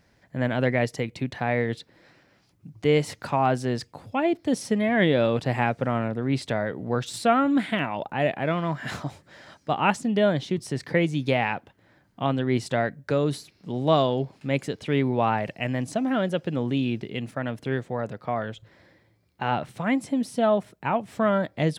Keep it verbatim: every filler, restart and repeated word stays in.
and then other guys take two tires. This causes quite the scenario to happen on the restart where somehow, I, I don't know how, but Austin Dillon shoots this crazy gap on the restart, goes low, makes it three wide, and then somehow ends up in the lead in front of three or four other cars. Uh, finds himself out front as